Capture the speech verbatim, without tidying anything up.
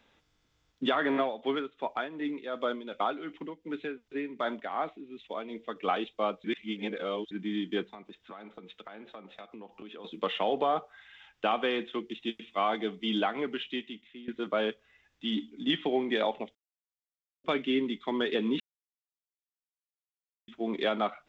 Ja, genau, obwohl wir das vor allen Dingen eher bei Mineralölprodukten bisher sehen. Beim Gas ist es vor allen Dingen vergleichbar. Die Erhöhungen, die wir zweitausendzweiundzwanzig, dreizehundzwanzig hatten, noch durchaus überschaubar. Da wäre jetzt wirklich die Frage, wie lange besteht die Krise, weil die Lieferungen, die auch nach Europa gehen, die kommen ja eher nicht Lieferungen eher nach